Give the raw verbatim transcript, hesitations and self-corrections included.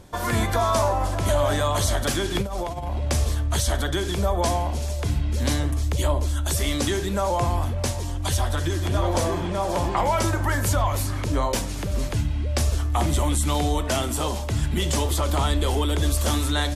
Yo, yo, I shot a dirty now. I shot a dirty now. Mm, yo, I see him dirty now. I shot a dirty now. I want to do the princess. Yo, I'm Jon Snow dancer. Me drop shot in the whole of them stands like.